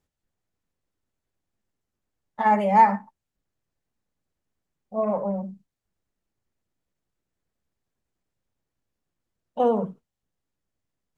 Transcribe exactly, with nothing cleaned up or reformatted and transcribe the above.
À thế à? Ừ, ừ, ừ,